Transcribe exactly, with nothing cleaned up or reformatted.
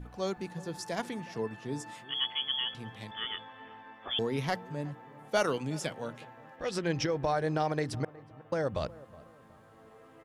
workload because of staffing shortages. Corey Heckman, Federal News Network. President Joe Biden nominates Mayor Claire Butt.